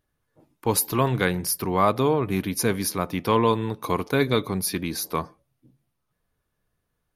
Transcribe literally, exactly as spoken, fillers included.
Post longa instruado li ricevis la titolon kortega konsilisto.